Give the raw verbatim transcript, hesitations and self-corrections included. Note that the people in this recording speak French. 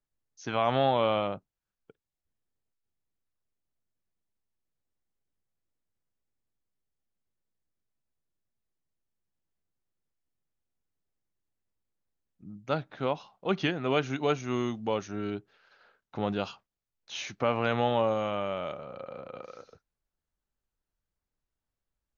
C'est vraiment, euh, d'accord. Ok, non, ouais, je, ouais, je, bon, je, comment dire, je suis pas vraiment, euh,